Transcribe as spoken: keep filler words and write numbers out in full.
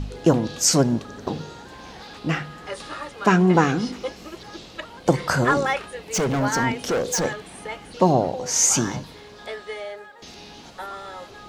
用尊重，那帮忙都可以，这拢种叫做布施。